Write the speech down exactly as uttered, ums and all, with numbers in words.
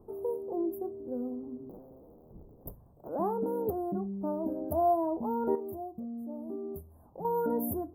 into bloom. Well, I'm a little pony, I wanna take a chance, wanna sip